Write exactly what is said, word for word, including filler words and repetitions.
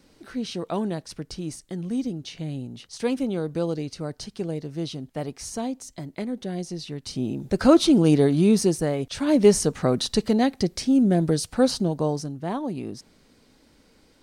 Increase your own expertise in leading change. Strengthen your ability to articulate a vision that excites and energizes your team. The coaching leader uses a try this approach to connect a team member's personal goals and values.